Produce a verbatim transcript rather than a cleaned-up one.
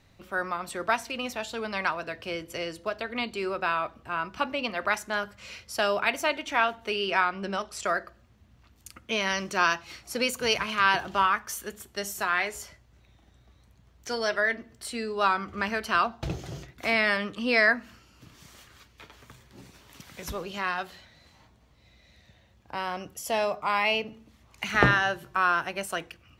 for moms who are breastfeeding, especially when they're not with their kids, is what they're going to do about um, pumping in their breast milk. So I decided to try out the, um, the Milk Stork. And uh, so basically I had a box that's this size delivered to um, my hotel. And here is what we have. Um, so I have, uh, I guess like